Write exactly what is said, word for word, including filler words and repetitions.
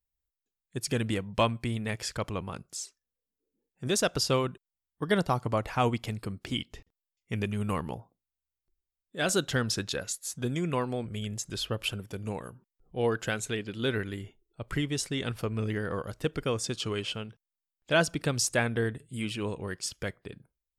It's going to be a bumpy next couple of months. In this episode, we're going to talk about how we can compete in the new normal. As the term suggests, the new normal means disruption of the norm, or translated literally, a previously unfamiliar or atypical situation that has become standard, usual, or expected.